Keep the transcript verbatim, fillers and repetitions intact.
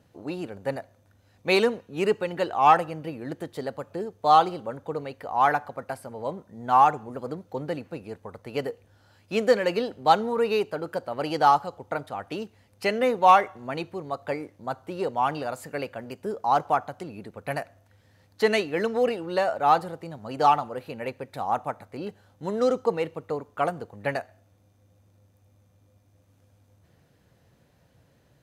உயிரிழந்தனர். மேலும் இரு பெண்கள் ஆணையின்றி இழுத்துச் செல்லப்பட்டு பாலியல் வன்கொடுமைக்கு ஆளாக்கப்பட்ட சம்பவம் நாடு முழுவதும் கொந்தளிப்பை ஏற்படுத்தியது. இந்த நிலையில் வன்முறையை தடுக்க தவறியதாக குற்றம் சாட்டி சென்னை வாழ் மணிப்பூர் மக்கள் மத்திய மாநில அரசுகளை கண்டித்து ஆர்ப்பாட்டத்தில் ஈடுபட்டனர். சென்னை எழும்பூரில் உள்ள ராஜரத்தின மைதானம் அருகே நடைபெற்ற ஆர்ப்பாட்டத்தில் முன்னூறுக்கும் மேற்பட்டோர் கலந்து கொண்டனர்.